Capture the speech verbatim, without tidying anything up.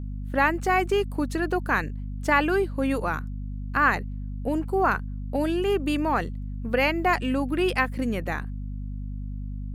ᱯᱷᱨᱟᱱᱪᱟᱭᱡᱤ ᱠᱷᱩᱪᱨᱟᱹ ᱫᱚᱠᱟᱱ ᱪᱟᱹᱞᱩᱭ ᱦᱩᱭᱩᱜᱼᱟ ᱟᱨ ᱩᱱᱠᱩᱣᱟᱜ 'ᱚᱱᱞᱤ ᱵᱤᱢᱚᱞ' ᱵᱨᱮᱱᱰᱟᱜ ᱞᱩᱜᱽᱲᱤᱭ ᱟᱹᱠᱷᱨᱤᱧ ᱮᱫᱟ ᱾